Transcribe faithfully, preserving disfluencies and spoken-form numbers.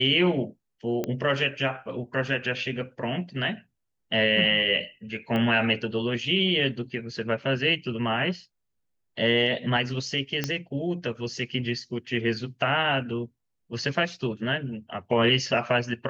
Eu, o, um projeto já, o projeto já chega pronto, né? É, de como é a metodologia, do que você vai fazer e tudo mais. É, mas você que executa, você que discute resultado, você faz tudo, né? Após a fase de